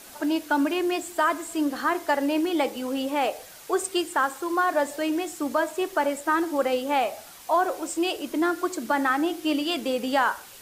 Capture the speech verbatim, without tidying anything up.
अपने कमरे में साज श्रृंगार करने में लगी हुई है। उसकी सासू माँ रसोई में सुबह से परेशान हो रही है और उसने इतना कुछ बनाने के लिए दे दिया